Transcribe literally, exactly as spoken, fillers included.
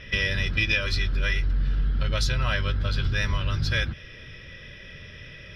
neid videosid või väga sõna ei võta sel teemal, on see, et